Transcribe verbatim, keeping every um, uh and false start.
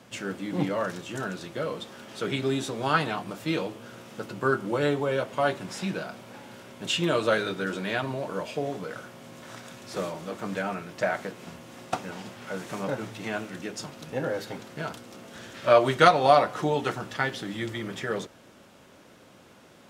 of U V R in his urine as he goes. So he leaves a line out in the field that the bird way, way up high can see that. And she knows either there's an animal or a hole there. So they'll come down and attack it, you know, either come up empty-handed or get something. Interesting. Yeah. Uh, we've got a lot of cool different types of U V materials.